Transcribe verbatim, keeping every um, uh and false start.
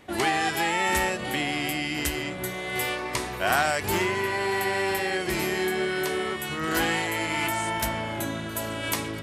within me. I give